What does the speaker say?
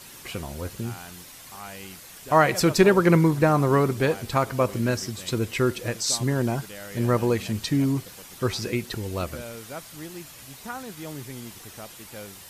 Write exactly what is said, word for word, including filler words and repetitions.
Pushing on with me. All right, so today we're going to move down the road a bit and talk about the message to the church at Smyrna in Revelation two, verses eight to eleven. That's really kind of the only thing you need to pick up, because